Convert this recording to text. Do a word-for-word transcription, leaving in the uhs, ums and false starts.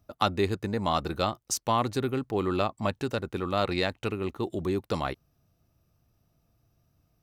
അദ്ദേഹത്തിന്റെ മാതൃക സ്പാർജറുകൾ പോലുള്ള മറ്റ് തരത്തിലുള്ള റിയാക്ടറുകൾക്ക് ഉപയുക്തമായി.